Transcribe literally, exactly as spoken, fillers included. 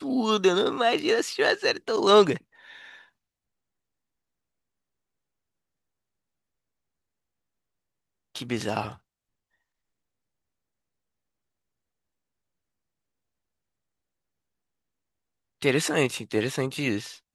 tudo. Eu não imagino assistir uma série tão longa. Que bizarro. Interessante, interessante isso.